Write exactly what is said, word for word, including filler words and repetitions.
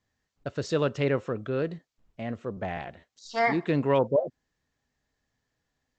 a facilitator for good and for bad. Sure. You can grow both.